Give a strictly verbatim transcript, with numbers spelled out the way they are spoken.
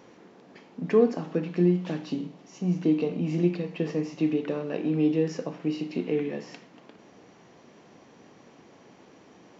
drones are particularly touchy since they can easily capture sensitive data like images of restricted areas